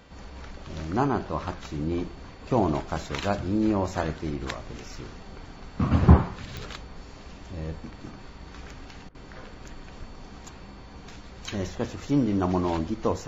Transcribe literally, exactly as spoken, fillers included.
ななとはちに今日の箇所が引用されているわけです。えー、しかし不信心なものを義とさ